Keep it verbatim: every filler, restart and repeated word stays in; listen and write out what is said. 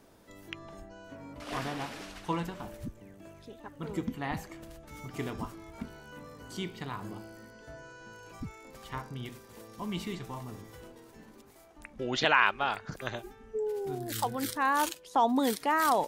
อ๋อได้แล้วครบแล้วเจ้าค่ะมันคือแฟลชมันคืออะไรวะคีบฉลามวะชาร์กมีดอ๋อมีชื่อเฉพาะมันหูฉลามอ่ะขอบคุณครับสองหมื่นเก้า